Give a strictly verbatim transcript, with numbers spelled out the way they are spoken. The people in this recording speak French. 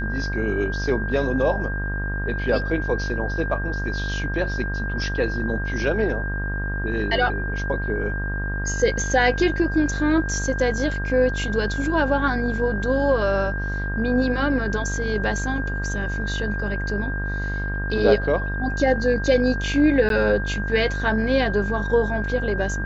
qui disent que c'est bien aux normes. Et puis après, une fois que c'est lancé, par contre, ce qui est super, c'est que tu touches quasiment plus jamais. Hein. Et, Alors, je crois que... C'est, ça a quelques contraintes, c'est-à-dire que tu dois toujours avoir un niveau d'eau euh, minimum dans ces bassins pour que ça fonctionne correctement. Et D'accord. en cas de canicule, euh, tu peux être amené à devoir re-remplir les bassins.